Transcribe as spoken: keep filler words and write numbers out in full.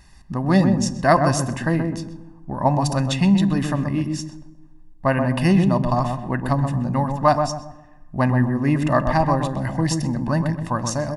The winds, doubtless the trades, were almost unchangeably from the east, but an occasional puff would come from the northwest, when we relieved our paddlers by hoisting a blanket for a sail.